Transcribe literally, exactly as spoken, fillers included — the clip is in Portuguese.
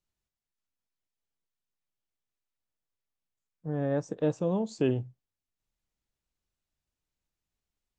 É, essa, essa eu não sei.